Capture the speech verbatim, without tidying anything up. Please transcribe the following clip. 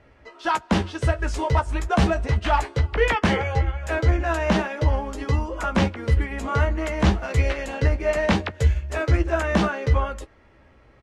Shot, she said the sober slip, don't let it drop. Baby, every night I hold you, I make you scream my name again and again. Every time I want